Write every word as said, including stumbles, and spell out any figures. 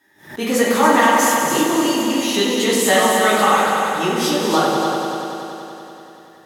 Because at CarMax, we believe you shouldn't just settle for a car. You should love it.